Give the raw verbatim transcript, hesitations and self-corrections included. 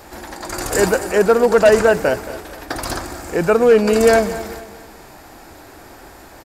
इधर इधर नूं कटाई घट है, इधर नूं इन्नी है,